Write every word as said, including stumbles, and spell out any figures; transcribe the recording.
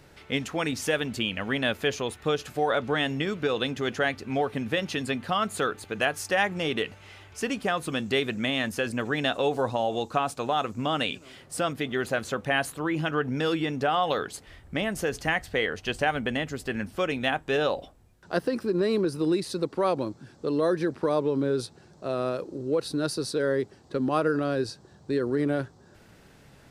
In twenty seventeen, arena officials pushed for a brand new building to attract more conventions and concerts, but that stagnated. City Councilman David Mann says an arena overhaul will cost a lot of money. Some figures have surpassed three hundred million dollars. Mann says taxpayers just haven't been interested in footing that bill. I think the name is the least of the problem. The larger problem is uh, what's necessary to modernize the arena.